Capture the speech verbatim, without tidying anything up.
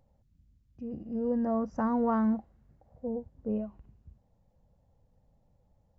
Do you know someone who will?